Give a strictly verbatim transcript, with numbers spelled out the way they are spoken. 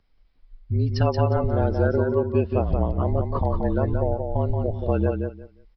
می‌توانم نظر او را بفهمم، اما کاملا با آن مخالفم.